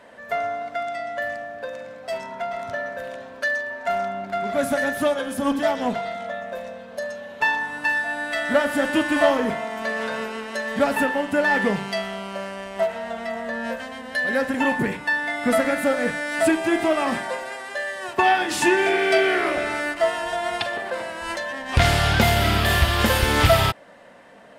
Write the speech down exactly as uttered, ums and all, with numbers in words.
Con questa canzone vi salutiamo. Grazie a tutti voi. Grazie al Montelago. Agli altri gruppi. Questa canzone si intitola Banshee.